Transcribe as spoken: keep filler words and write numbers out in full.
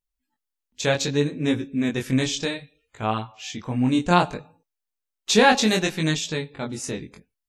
Ceea ce de, ne, ne definește ca și comunitate. Ceea ce ne definește ca biserică.